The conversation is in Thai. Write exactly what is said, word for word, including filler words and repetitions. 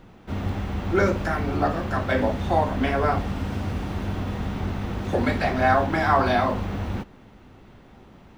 เลิกกันแล้วก็กลับไปบอกพ่อกับแม่ว่าผมไม่แต่งแล้วไม่เอาแล้ว